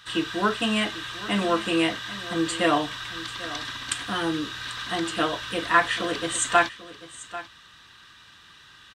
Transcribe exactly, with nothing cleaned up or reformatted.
keep working it and working it until um, until it actually is stuck.